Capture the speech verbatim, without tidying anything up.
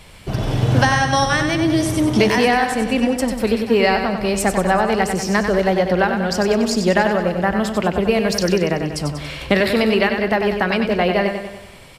Decía sentir mucha felicidad, aunque se acordaba del asesinato del ayatolá. No sabíamos si llorar o alegrarnos por la pérdida de nuestro líder, ha dicho. El régimen de Irán reta abiertamente la ira de...